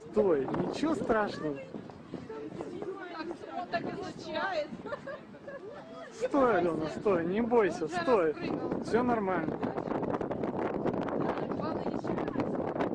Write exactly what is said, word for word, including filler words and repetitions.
Стой, ничего страшного. Он так изучает. Стой, Алена, стой, не бойся, стой. Все нормально.